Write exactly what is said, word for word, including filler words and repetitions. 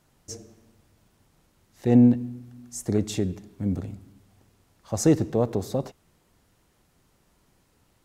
thin stretched membrane. خاصية التوتر السطحي